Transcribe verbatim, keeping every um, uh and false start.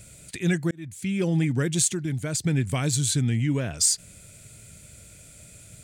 Integrated fee-only registered investment advisors in the U S